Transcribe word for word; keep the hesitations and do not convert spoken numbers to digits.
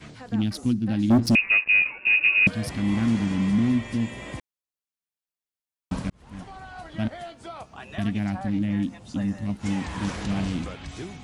Chi mi ascolta dall'inizio Francesca Milano deve molto va regalato a lei il microfono per fare